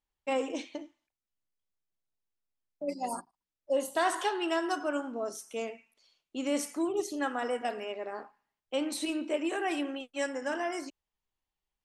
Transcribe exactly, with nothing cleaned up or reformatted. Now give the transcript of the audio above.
Ok. Venga. Estás caminando por un bosque y descubres una maleta negra. En su interior hay un millón de dólares